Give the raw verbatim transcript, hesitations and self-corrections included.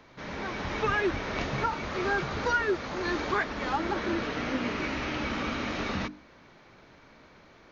Boat! Not the boat! The brick, I'm not going to